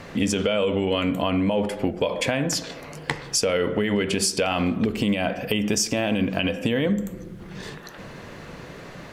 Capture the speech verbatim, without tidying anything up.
is available on, on multiple blockchains. So we were just um, looking at Etherscan and, and Ethereum.